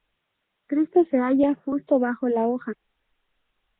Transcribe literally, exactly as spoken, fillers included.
Cristo se halla justo bajo la hoja.